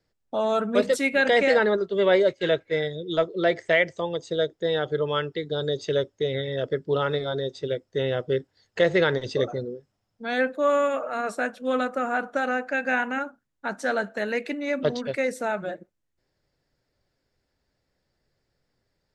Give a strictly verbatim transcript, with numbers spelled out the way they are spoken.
और वैसे मिर्ची करके। कैसे गाने मतलब तुम्हें भाई अच्छे लगते हैं? लाइक सैड सॉन्ग अच्छे लगते हैं, या फिर रोमांटिक गाने अच्छे लगते हैं, या फिर पुराने गाने अच्छे लगते हैं, या फिर कैसे गाने अच्छे लगते हैं तुम्हें? मेरे को अ, सच बोला तो हर तरह का गाना अच्छा लगता है, लेकिन ये मूड अच्छा। के हिसाब है।